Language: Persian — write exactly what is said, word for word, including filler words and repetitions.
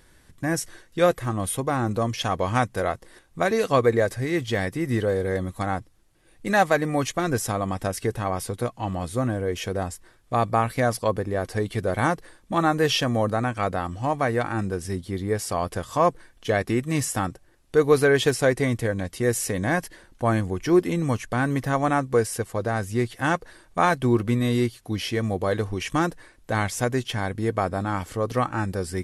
یا تناسب اندام شباهت دارد ولی قابلیت‌های جدیدی را ارائه می‌کند. این اولین موجبند سلامت است که توسط آمازون ارائه شده است و برخی از قابلیت‌هایی که دارد مانند شمردن قدم‌ها و یا اندازه‌گیری ساعت خواب جدید نیستند. به گزارش سایت اینترنتی سینت، با این وجود این موجبند می‌تواند با استفاده از یک اپ و دوربین یک گوشی موبایل هوشمند درصد چربی بدن افراد را اندازه